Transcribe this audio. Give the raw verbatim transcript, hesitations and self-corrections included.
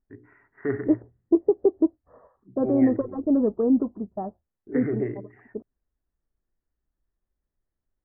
Sí. Ya teniendo en cuenta que no se pueden duplicar.